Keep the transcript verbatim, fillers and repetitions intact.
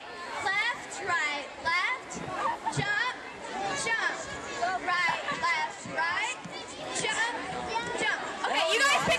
Left, right, left, jump, jump. Right, left, right, jump, jump. Okay, you guys pick